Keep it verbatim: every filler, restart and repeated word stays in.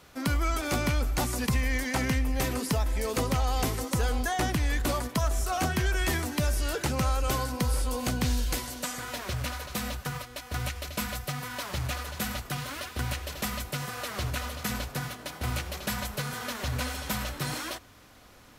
Hasretin en uzak yoluna senden bir kopmazsa yüreğim yazıklar olsun.